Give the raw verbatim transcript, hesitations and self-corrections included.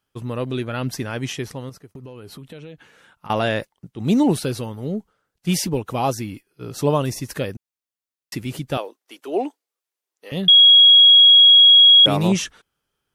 To sme robili v rámci najvyššej slovenskej futbalovej súťaže, ale tú minulú sezónu ty si bol kvázi slovanistická jedna, si vychytal titul, nie? Finish,